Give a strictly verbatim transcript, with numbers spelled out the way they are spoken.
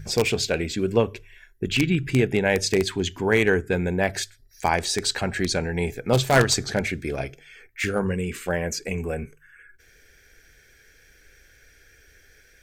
social studies, you would look, the G D P of the United States was greater than the next five, six countries underneath it. And those five or six countries would be like Germany, France, England.